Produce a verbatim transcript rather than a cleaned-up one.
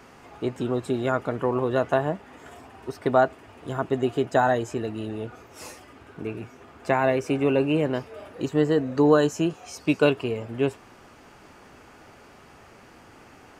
ये तीनों चीज़ यहाँ कंट्रोल हो जाता है। उसके बाद यहाँ पे देखिए चार आईसी लगी हुई है। देखिए चार आईसी जो लगी है ना, इसमें से दो आईसी स्पीकर की है, जो